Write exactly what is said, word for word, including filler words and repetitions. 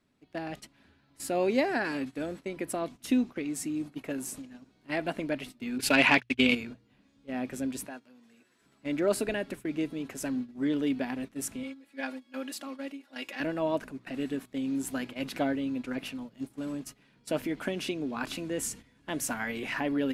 like that. So yeah, don't think it's all too crazy because, you know, I have nothing better to do, so I hacked the game. Yeah, because I'm just that lonely. And you're also gonna have to forgive me because I'm really bad at this game, if you haven't noticed already. Like, I don't know all the competitive things like edge guarding and directional influence. So if you're cringing watching this, I'm sorry. I really